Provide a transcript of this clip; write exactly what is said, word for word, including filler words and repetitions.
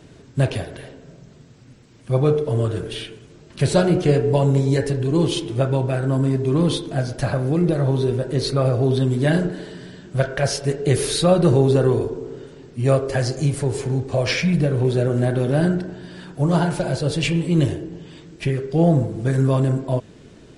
نکرده و باید آماده بشه. کسانی که با نیت درست و با برنامه درست از تحول در حوزه و اصلاح حوزه میگن و قصد افساد حوزه رو یا تضعیف و فروپاشی در حوزه رو ندارند، اونا حرف اساسشون اینه که قم به عنوان